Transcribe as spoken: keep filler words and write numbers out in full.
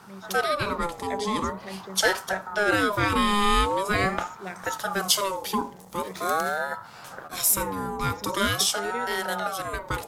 Esta faccia in più perché essendo un gatto d'ascia era lì che mi parte